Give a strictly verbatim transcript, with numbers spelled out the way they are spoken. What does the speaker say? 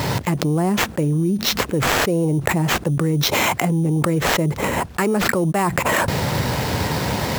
At last they reached the Seine and passed the bridge, and then Braith said, "I must go back."